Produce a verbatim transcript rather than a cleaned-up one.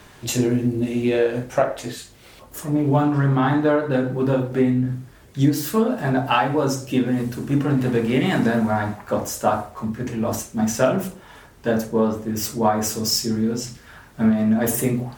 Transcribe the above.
considering the uh, practice. For me, one reminder that would have been useful, and I was giving it to people in the beginning, and then when I got stuck, completely lost myself, that was this why so serious. I mean, I think